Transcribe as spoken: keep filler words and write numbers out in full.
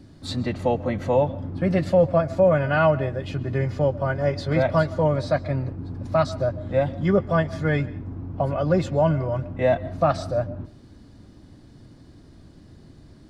And did four point four. So he did four point four in an Audi that should be doing four point eight. So Correct. He's zero point four of a second faster. Yeah. You were zero point three on at least one run. Yeah. Faster.